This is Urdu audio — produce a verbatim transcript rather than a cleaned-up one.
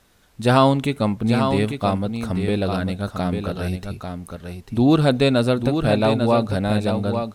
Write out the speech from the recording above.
جہاں ان کی کمپنی دیو قامت کھمبے لگانے کا کام کر رہی تھی۔ دور حد نظر تک پھیلا ہوا گھنا جنگل